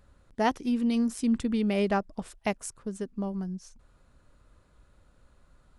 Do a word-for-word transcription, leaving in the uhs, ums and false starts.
That evening seemed to be made up of exquisite moments.